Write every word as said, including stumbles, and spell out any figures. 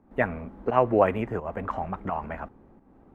อย่างเหล้าบวยนี่ถือว่าเป็นของหมักดองไหมครับ